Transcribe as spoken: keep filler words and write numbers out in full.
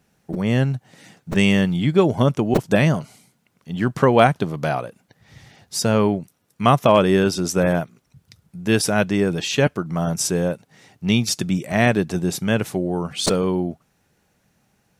win, then you go hunt the wolf down, and you're proactive about it. So my thought is, is that this idea of the shepherd mindset needs to be added to this metaphor, so